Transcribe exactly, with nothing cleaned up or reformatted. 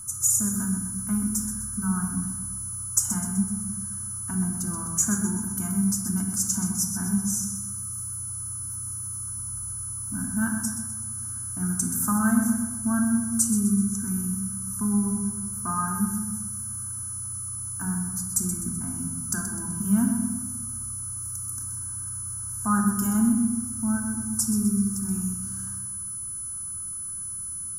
seven, eight, nine, ten, and then do our treble again into the next chain space, like that. Then we'll do five, one, two, three, four, five, and do a double here. Five again, one, two, three,